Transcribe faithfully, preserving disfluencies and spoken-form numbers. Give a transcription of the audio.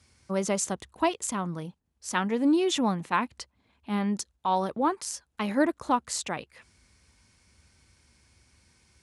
As I slept quite soundly, sounder than usual in fact, and all at once I heard a clock strike.